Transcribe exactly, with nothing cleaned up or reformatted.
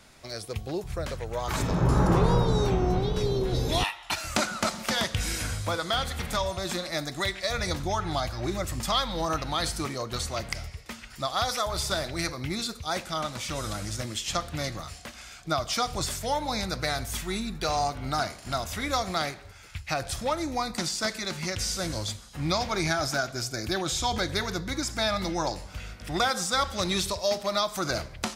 As the blueprint of a rock star. Okay. By the magic of television and the great editing of Gordon Michael, we went from Time Warner to my studio just like that. Now, as I was saying, we have a music icon on the show tonight. His name is Chuck Negron. Now, Chuck was formerly in the band Three Dog Night. Now, Three Dog Night had twenty-one consecutive hit singles. Nobody has that this day. They were so big. They were the biggest band in the world. Led Zeppelin used to open up for them.